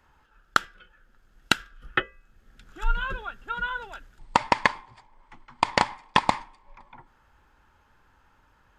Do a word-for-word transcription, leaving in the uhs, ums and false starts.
Kill another one! Kill another one!